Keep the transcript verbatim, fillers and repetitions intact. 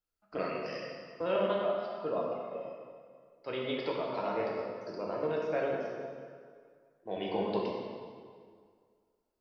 楽なんで、それをなんか袋開けて、鶏肉とか唐揚げとか作るとか何でも使えるんですよ。もみ込むときに。